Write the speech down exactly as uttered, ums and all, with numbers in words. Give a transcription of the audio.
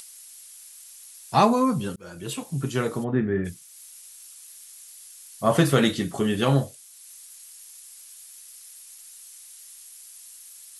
Ah ouais, ouais, bien, bah, bien sûr qu'on peut déjà la commander, mais en fait, il fallait qu'il y ait le premier virement.